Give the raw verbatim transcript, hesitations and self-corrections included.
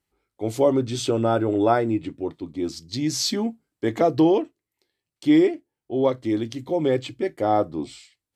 conforme o dicionário online de português disse-o, pecador, que ou aquele que comete pecados.